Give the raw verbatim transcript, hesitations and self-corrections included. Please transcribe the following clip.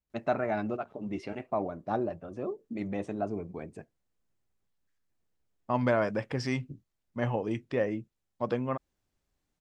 me está regalando las condiciones para aguantarla, entonces, uh, mil veces la subvergüenza. Hombre, la verdad es que sí, me jodiste ahí. No tengo nada.